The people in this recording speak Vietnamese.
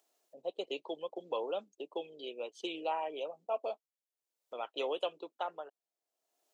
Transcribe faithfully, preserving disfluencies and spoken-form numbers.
Mình thấy cái thủy cung nó cũng bự lắm, thủy cung gì về Sila gì ở Bangkok á. Mà mặc dù ở trong trung tâm mà